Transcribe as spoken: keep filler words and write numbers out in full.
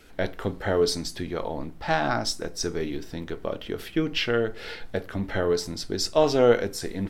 at comparisons to your own past. That's the way you think about your future. At comparisons with others, it's the